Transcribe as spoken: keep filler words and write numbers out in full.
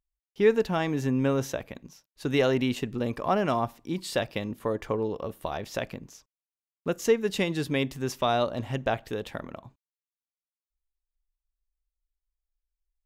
Here the time is in milliseconds, so the L E D should blink on and off each second for a total of five seconds. Let's save the changes made to this file and head back to the terminal.